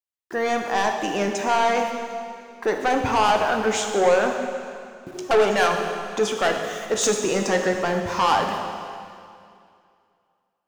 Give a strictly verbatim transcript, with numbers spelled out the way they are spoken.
Instagram at the anti-grapevine pod underscore. Oh wait, no, disregard. It's just the anti-grapevine pod.